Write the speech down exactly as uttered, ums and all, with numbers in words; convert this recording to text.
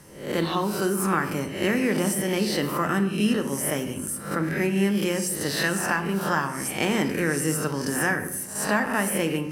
and Whole Foods Market. They're your destination for unbeatable savings, from premium gifts to show-stopping flowers and irresistible desserts. Start by saving